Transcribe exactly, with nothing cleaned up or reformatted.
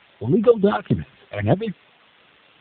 legal documents and every